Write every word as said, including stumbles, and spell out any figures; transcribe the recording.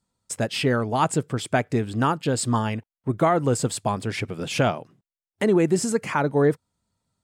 that share lots of perspectives, not just mine, regardless of sponsorship of the show. Anyway, this is a category of